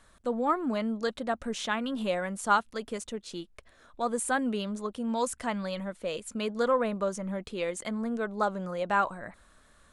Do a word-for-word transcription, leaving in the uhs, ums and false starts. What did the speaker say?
The warm wind lifted up her shining hair and softly kissed her cheek, while the sunbeams, looking most kindly in her face, made little rainbows in her tears and lingered lovingly about her.